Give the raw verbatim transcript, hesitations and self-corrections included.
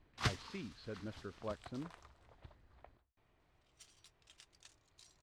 "I see," said Mister Flexen.